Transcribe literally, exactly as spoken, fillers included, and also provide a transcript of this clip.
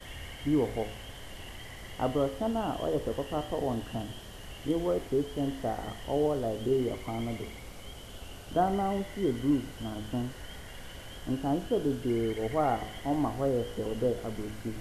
bi wɔ hɔ. Aborɔsan a ɔyɛ fɛ papaapa wɔ Nkran Railway Trade Center a ɔwɔ Liberia kwan no do. Dan no ahosuo yɛ blue na nson. Nkanea bebree wɔ hɔ a ɔma hɔ yɛ fɛ dɛ aborɔkyiri.